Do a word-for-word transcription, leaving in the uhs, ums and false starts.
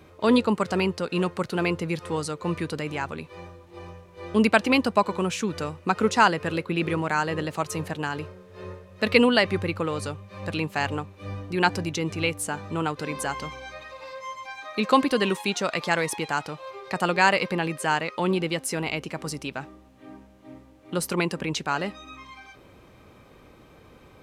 Ogni comportamento inopportunamente virtuoso compiuto dai diavoli. Un dipartimento poco conosciuto, ma cruciale per l'equilibrio morale delle forze infernali. Perché nulla è più pericoloso, per l'inferno, di un atto di gentilezza non autorizzato. Il compito dell'ufficio è chiaro e spietato: catalogare e penalizzare ogni deviazione etica positiva. Lo strumento principale?